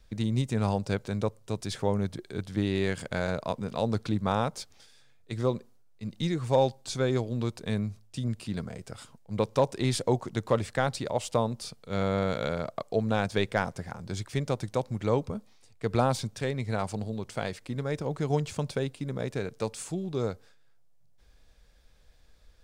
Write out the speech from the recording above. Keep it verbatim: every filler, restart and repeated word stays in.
die je niet in de hand hebt. En dat, dat is gewoon het, het weer, uh, een ander klimaat. Ik wil in ieder geval tweehonderdtien kilometer. Omdat dat is ook de kwalificatieafstand uh, om naar het W K te gaan. Dus ik vind dat ik dat moet lopen. Ik heb laatst een training gedaan van honderdvijf kilometer. Ook een rondje van twee kilometer. Dat voelde...